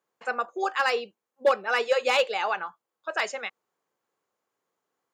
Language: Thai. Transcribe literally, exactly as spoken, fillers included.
จะมาพูดอะไรบ่นอะไรเยอะแยะอีกแล้วอ่ะเนาะเข้าใจใช่ไหม